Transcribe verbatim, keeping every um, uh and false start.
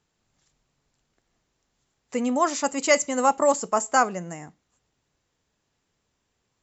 ты не можешь отвечать мне на вопросы поставленные